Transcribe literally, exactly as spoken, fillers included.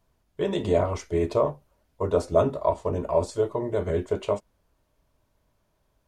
Wenige Jahre später wurde das Land auch von den Auswirkungen der Weltwirtschaft